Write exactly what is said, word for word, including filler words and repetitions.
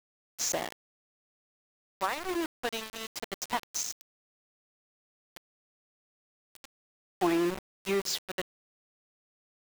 said, "Why are you putting me to the test?" Coin used for the